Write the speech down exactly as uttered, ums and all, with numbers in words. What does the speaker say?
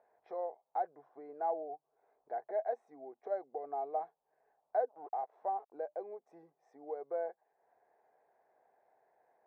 tsɔ aɖuƒee na wo gake esi wòtsɔe gbɔna la, eɖu afã le eŋuti si wɔe be